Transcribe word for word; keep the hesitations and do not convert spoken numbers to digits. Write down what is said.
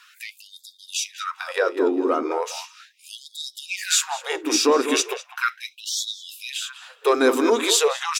Για το ουρανός χρησιμοποιεί τους όρχες του. Τον ευνούχησε ο γιος